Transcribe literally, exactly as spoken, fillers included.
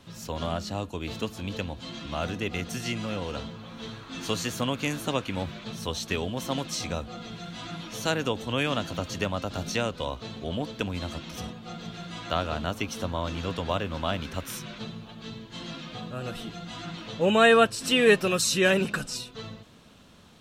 その足運び一つ見てもまるで別人のようだ。そしてその剣さばきも、そして重さも違う。されどこのような形でまた立ち会うとは思ってもいなかったぞ。だがなぜ貴様は二度と我の前に立つ？あの日お前は父上との試合に勝ち、